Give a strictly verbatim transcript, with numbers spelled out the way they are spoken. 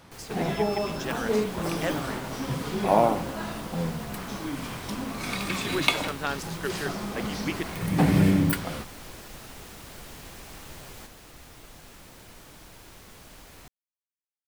So that you can be generous with everything. Oh. Don't you wish that sometimes the scripture, like we could...